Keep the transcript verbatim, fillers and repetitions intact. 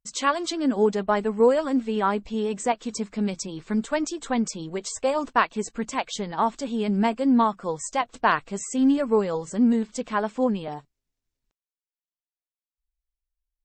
challenging an order by the Royal and V I P Executive Committee from twenty twenty which scaled back his protection after he and Meghan Markle stepped back as senior royals and moved to California.